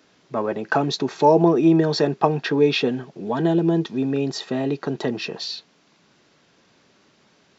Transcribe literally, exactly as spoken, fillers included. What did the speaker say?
But when IT comes to formal emails and punctuation, one element remains fairly contentious